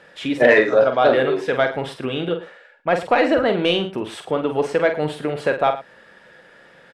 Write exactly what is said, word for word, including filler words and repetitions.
X que é, você está trabalhando, que você vai construindo. Mas quais elementos, quando você vai construir um setup